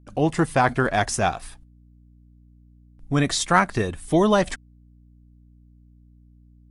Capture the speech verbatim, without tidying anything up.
Ultrafactor X F. When extracted, four life